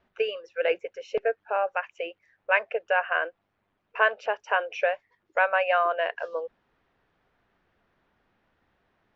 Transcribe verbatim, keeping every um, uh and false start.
themes related to Shiva Parvati, Lankadahan, Panchatantra, Ramayana, among